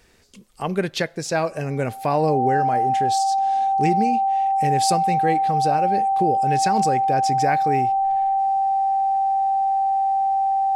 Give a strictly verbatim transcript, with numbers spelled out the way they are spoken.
I'm going to check this out and I'm going to follow where my interests lead me. And if something great comes out of it, cool. And it sounds like that's exactly